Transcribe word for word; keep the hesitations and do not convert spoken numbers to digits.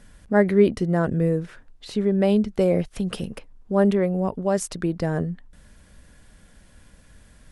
Marguerite did not move. She remained there thinking, wondering what was to be done.